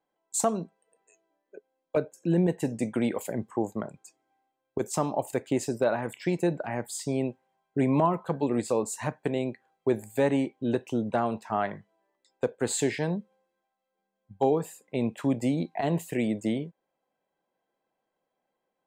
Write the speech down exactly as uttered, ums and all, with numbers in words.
some but limited degree of improvement. With some of the cases that I have treated, I have seen remarkable results happening with very little downtime. The precision, both in two D and three D,